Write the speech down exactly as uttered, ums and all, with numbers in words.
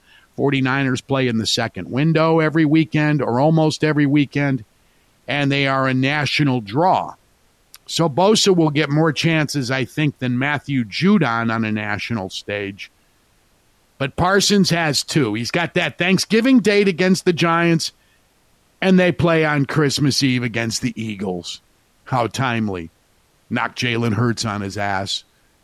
forty-niners play in the second window every weekend or almost every weekend, and they are a national draw. So Bosa will get more chances, I think, than Matthew Judon on a national stage. But Parsons has two. He's got that Thanksgiving date against the Giants, and they play on Christmas Eve against the Eagles. How timely. Knock Jalen Hurts on his ass.